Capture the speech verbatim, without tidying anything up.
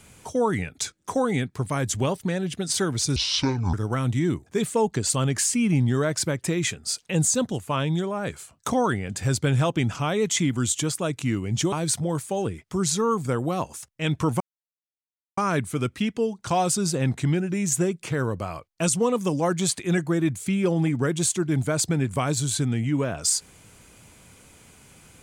Corient. Corient provides wealth management services centered around you. They focus on exceeding your expectations and simplifying your life. Corient has been helping high achievers just like you enjoy lives more fully, preserve their wealth, and provide for the people, causes, and communities they care about. As one of the largest integrated fee-only registered investment advisors in the U S,